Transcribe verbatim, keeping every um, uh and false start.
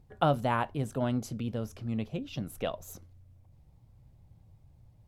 of that is going to be those communication skills.